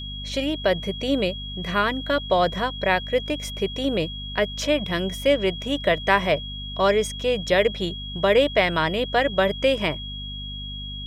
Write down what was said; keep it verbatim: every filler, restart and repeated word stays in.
श्री पद्धति में धान का पौधा प्राकृतिक स्थिति में अच्छे ढंग से वृद्धि करता है और इसके जड़ भी बड़े पैमाने पर बढ़ते हैं।